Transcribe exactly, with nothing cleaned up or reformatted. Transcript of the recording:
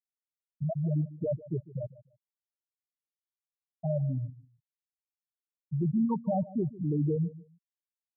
Um, did you know plastic Lego?